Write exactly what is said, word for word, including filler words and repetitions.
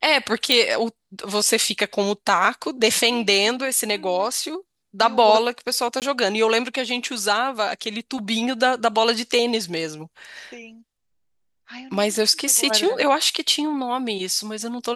É, porque o- você fica com o taco defendendo esse negócio da E o outro. bola que o pessoal tá jogando. E eu lembro que a gente usava aquele tubinho da, da bola de tênis mesmo. Sim. Ai, eu não Mas eu lembro esqueci, tinha, um- agora. eu acho que tinha um nome isso, mas eu não tô